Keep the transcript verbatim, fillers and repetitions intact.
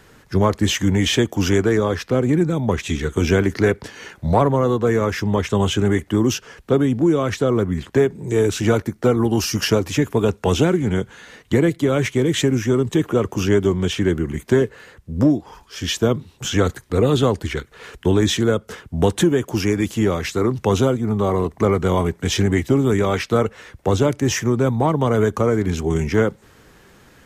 Cumartesi günü ise kuzeyde yağışlar yeniden başlayacak. Özellikle Marmara'da da yağışın başlamasını bekliyoruz. Tabii bu yağışlarla birlikte e, sıcaklıklar lodos yükseltecek, fakat pazar günü gerek yağış gerekse rüzgarın tekrar kuzeye dönmesiyle birlikte bu sistem sıcaklıkları azaltacak. Dolayısıyla batı ve kuzeydeki yağışların pazar gününde aralıklarla devam etmesini bekliyoruz ve yağışlar pazartesi günü de Marmara ve Karadeniz boyunca